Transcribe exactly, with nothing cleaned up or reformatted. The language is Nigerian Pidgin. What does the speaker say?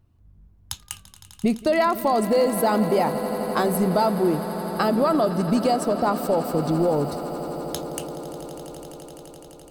Victoria Falls dey Zambia and Zimbabwe and be one of the biggest waterfall for the world.